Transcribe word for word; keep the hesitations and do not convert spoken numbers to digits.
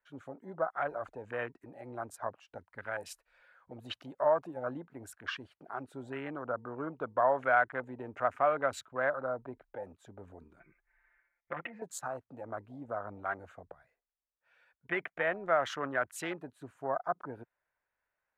Menschen von überall auf der Welt in Englands Hauptstadt gereist, um sich die Orte ihrer Lieblingsgeschichten anzusehen oder berühmte Bauwerke wie den Trafalgar Square oder Big Ben zu bewundern. Doch diese Zeiten der Magie waren lange vorbei. Big Ben war schon Jahrzehnte zuvor abgerissen.